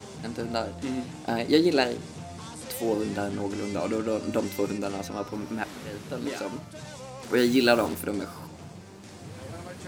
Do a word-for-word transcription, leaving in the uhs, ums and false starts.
Inte hundar. Mm. Uh, jag gillar två hundar någorlunda. Och då, då, de två hundarna som var på map-dejten liksom. Yeah. Och jag gillar dem för de är